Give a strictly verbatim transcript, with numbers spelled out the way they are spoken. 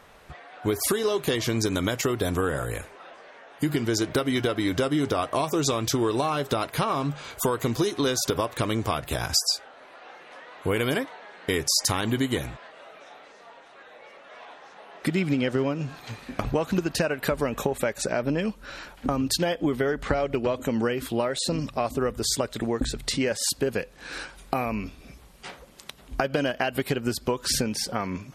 with three locations in the Metro Denver area. You can visit w w w dot authors on tour live dot com for a complete list of upcoming podcasts. Wait a minute. It's time to begin. Good evening, everyone. Welcome to the Tattered Cover on Colfax Avenue. Um, tonight, we're very proud to welcome Rafe Larson, author of the selected works of T S Spivet. Um, I've been an advocate of this book since um,